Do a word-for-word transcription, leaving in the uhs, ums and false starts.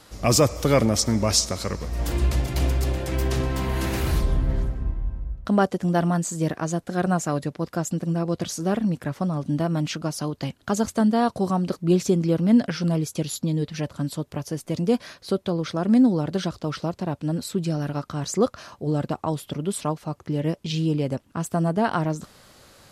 Азаттық арнасының бас тақырыбы. Қымбатты тыңдарман, сіздер Азаттық арнасы аудио подкастын тыңдап отырсыздар. Микрофон алдында Мәншүк Асаутай. Қазақстанда қоғамдық белсенділер мен журналистер үстінен өтіп жатқан сот процестерінде сотталушылар мен оларды жақтаушылар тарапынан судьяларға қарсылық, оларды ауыстыруды сұрау фактілері жиіледі. Астанада араздық